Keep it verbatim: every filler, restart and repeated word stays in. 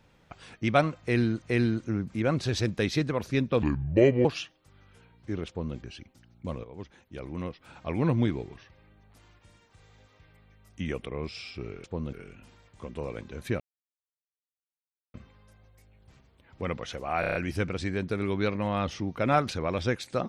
Y van el, el y van sesenta y siete por ciento de bobos y responden que sí. Bueno, de bobos y algunos algunos muy bobos. Y otros eh, responden eh, con toda la intención. Bueno, pues se va el vicepresidente del gobierno a su canal, se va a La Sexta